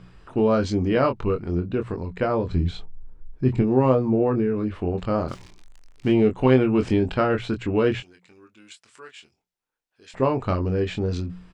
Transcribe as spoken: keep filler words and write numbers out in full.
equalizing the output in the different localities, it can run more nearly full time. Being acquainted with the entire situation, it can reduce the friction. A strong combination has a